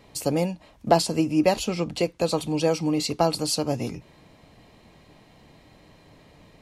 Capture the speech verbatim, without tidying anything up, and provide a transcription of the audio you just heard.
Testament va cedir diversos objectes als museus municipals de Sabadell.